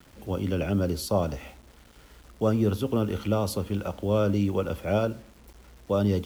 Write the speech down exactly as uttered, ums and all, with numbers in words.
وإلى العمل الصالح، وأن يرزقنا الإخلاص في الأقوال والأفعال، وأن